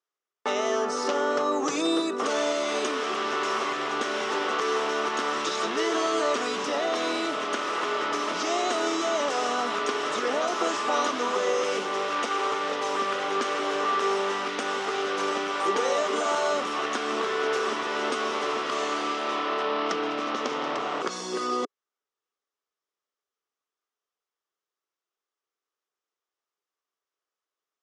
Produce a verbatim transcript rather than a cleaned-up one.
And so we play just a little every day. Yeah, yeah, to help us find the way. The way of love.